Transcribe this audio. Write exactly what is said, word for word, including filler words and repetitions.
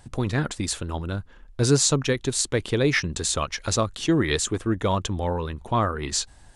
point out these phenomena as a subject of speculation to such as are curious with regard to moral inquiries.